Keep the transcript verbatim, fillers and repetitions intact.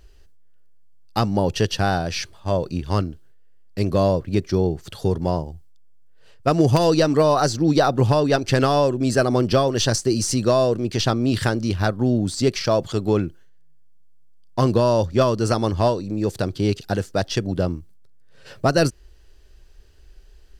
اما چه چشم هایی هان انگار یک جفت خرما، و موهایم را از روی ابروهایم کنار میزنم، آنجا نشسته ای سیگار میکشم، میخندی هر روز یک شاخه گل. آنگاه یاد زمانهایی میفتم که یک الف بچه بودم و در